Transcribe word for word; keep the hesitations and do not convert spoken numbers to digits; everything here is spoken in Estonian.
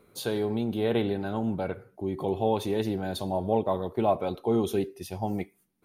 see ju mingi eriline number, kui kolhoosi esimees oma Volgaga küla pealt koju sõitis ja hommik